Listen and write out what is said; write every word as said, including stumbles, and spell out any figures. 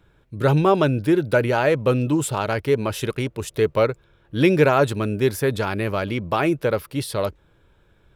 برہما مندر دریائے بندوسارا کے مشرقی پشتے پر لنگراج مندر سے جانے والی بائیں طرف کی سڑک